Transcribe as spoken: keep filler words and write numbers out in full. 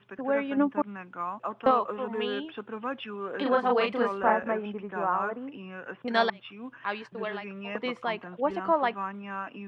spektra sanitarnego o to, żeby przeprowadził kontrolę w szpitalach i sprawdził wyżywienie pod kątem zbilansowania i